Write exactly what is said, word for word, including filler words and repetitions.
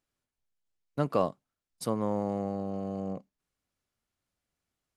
なんか、その、